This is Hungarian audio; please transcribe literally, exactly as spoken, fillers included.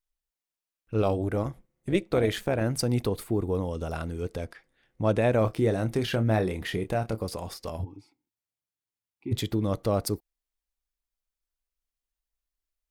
Laura. Viktor és Ferenc a nyitott furgon oldalán ültek, majd erre a kijelentésre mellénk sétáltak az asztalhoz. Kicsit unott arcuk